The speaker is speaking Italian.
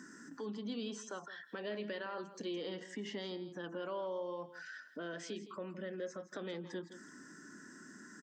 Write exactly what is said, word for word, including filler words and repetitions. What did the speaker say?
punti di vista, magari per altri è efficiente, però eh, sì, comprende esattamente.